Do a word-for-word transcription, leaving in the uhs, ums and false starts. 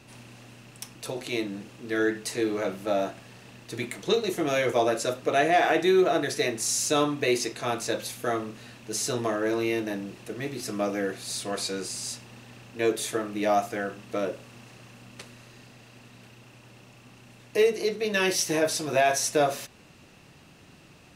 Tolkien nerd to have uh, to be completely familiar with all that stuff, but I ha I do understand some basic concepts from the Silmarillion, and there may be some other sources, notes from the author, but it, it'd be nice to have some of that stuff.